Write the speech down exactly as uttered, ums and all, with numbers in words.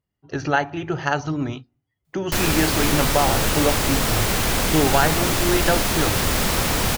is likely to hassle me too seriously in a bar full of people, so why don't you wait out here?